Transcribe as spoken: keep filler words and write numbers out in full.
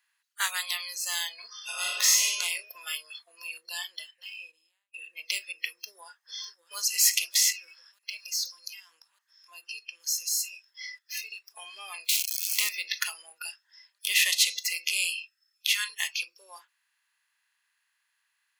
Abanyamizaano abakusingayo kumanywa omu Uganda ni David Obuwa, Moses Kipsang, Dennis Onyango, Magid Musisi, Philip Omondi, David Kamoga, Joshua Cheptegei, John Akibua.